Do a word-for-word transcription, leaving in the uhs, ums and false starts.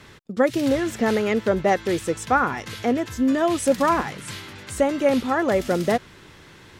Breaking news coming in from Bet three sixty-five, and it's no surprise. Same game parlay from Bet.